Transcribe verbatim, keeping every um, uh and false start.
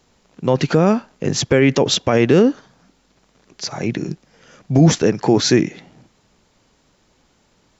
Nautica and Sperry Top Spider, Cider, Boost and Kose.